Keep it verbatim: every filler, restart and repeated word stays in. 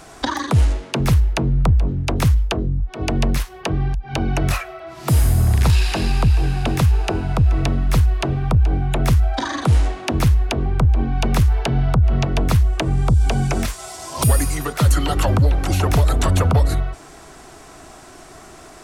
Why they even acting like I won't push a button, touch a button?